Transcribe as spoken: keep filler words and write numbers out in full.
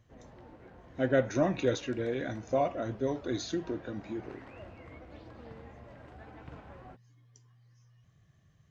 I got drunk yesterday and thought I built a supercomputer.